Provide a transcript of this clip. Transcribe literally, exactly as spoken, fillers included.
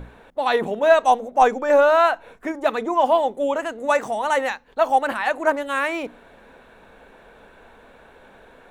ปล่อยผมเถอะปล่อยปล่อยกูไปเถอะคืออย่ามายุ่งกับห้องของกูถ้าเกิดกูไว้ของอะไรเนี่ยแล้วของมันหายแล้วกูทำยังไง